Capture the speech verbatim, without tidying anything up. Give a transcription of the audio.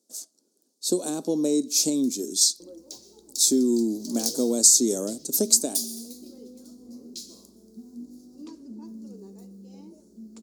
So Apple made changes to macOS Sierra to fix that.